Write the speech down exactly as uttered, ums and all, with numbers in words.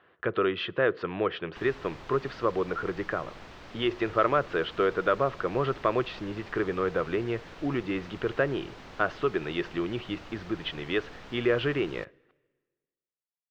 которые считаются мощным средством против свободных радикалов. Есть информация, что эта добавка может помочь снизить кровяное давление у людей с гипертонией, особенно если у них есть избыточный вес или ожирение.